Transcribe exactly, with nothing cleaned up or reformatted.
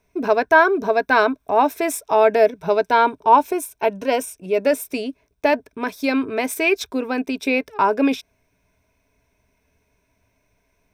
भवतां भवताम् आऴीस् आर्डर् भवताम् आऴीस् अड्रेस् यदस्ति तद् मह्यं मेसेज् कुर्वन्ति चेत् आगमिष्यामि।